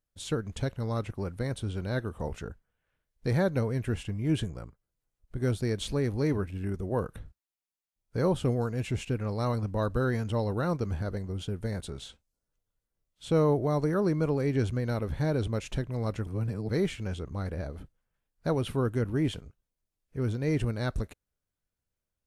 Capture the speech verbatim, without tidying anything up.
certain technological advances in agriculture, they had no interest in using them, because they had slave labor to do the work. They also weren't interested in allowing the barbarians all around them having those advances. So, while the early Middle Ages may not have had as much technological innovation as it might have, that was for a good reason. It was an age when applications